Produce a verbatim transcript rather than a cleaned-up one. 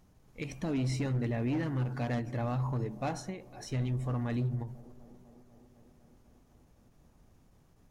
Esta visión de la vida marcará el trabajo de Pace hacia el informalismo.